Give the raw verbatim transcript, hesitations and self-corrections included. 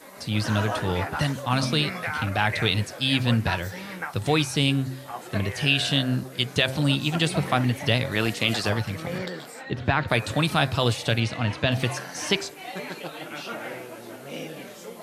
to use another tool. But then honestly, I came back to it and it's even better. The voicing, the meditation, it definitely, even just with five minutes a day, it really changes everything for me. It's backed by twenty-five published studies on its benefits, six